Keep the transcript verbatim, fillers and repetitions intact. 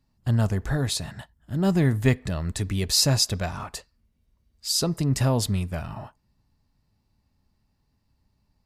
Another person, another victim to be obsessed about. Something tells me, though,